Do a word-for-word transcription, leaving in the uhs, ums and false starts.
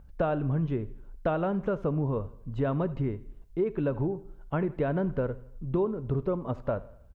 ताल म्हणजे तालांचा समूह ज्यामध्ये एक लघु आणि त्यानंतर दोन ध्रुतम असतात.